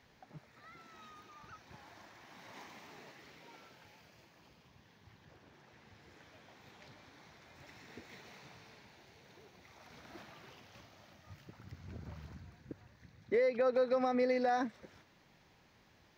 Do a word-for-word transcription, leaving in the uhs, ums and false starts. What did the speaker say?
Yay, go, go, go, Mami Lila.